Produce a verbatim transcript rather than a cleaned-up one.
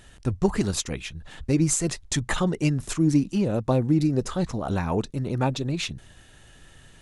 The book illustration may be said to come in through the ear by reading the title aloud in imagination.